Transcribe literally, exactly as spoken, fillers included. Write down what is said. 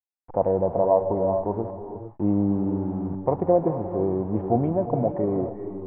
carrera, trabajo y demás cosas. Y prácticamente se, se difumina como que